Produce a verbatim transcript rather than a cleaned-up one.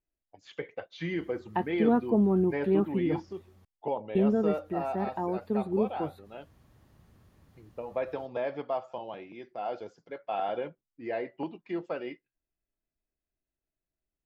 as expectativas, o Actúa medo, como né, tudo nucleófilo, isso começa a, a, a ficar aflorado, né? Então vai ter um leve bafão aí, tá? Já se prepara. E aí tudo que eu falei